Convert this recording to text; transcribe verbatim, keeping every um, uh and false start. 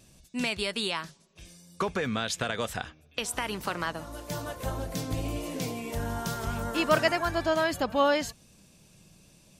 Mediodía. COPE más Zaragoza. Estar informado. ¿Y por qué te cuento todo esto? Pues